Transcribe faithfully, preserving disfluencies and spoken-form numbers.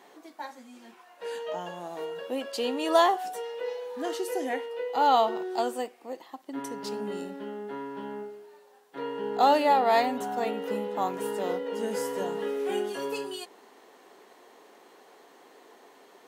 Who did Pasadena? Uh, Wait, Jamie left? No, she's still here. Oh, I was like, what happened to Jamie? Oh yeah, Ryan's playing ping pong still. Just still.